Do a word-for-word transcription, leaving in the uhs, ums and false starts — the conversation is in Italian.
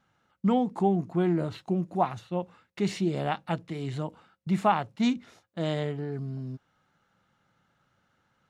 non con quel sconquasso che si era atteso. Difatti, eh,